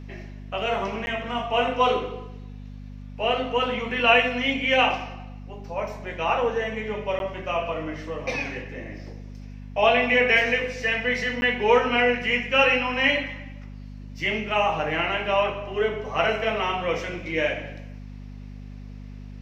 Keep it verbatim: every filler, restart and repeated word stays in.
अगर हमने अपना पल पल पल पल यूटिलाइज नहीं किया, वो थॉट्स बेकार हो जाएंगे जो परमपिता परमेश्वर हमें देते हैं। ऑल इंडिया डेडलिफ्ट चैंपियनशिप में गोल्ड मेडल जीतकर इन्होंने जिम का, हरियाणा का और पूरे भारत का नाम रोशन किया है।